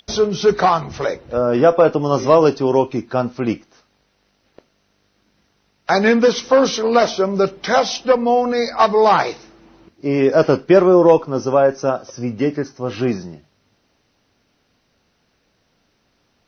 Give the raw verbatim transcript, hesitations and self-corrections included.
Я поэтому назвал эти уроки «конфликт». And in this first lesson, the testimony of life. И этот первый урок называется «Свидетельство жизни».